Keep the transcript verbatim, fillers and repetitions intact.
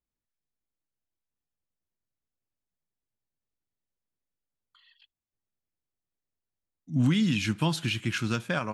Oui, je pense que j'ai quelque chose à faire. Alors,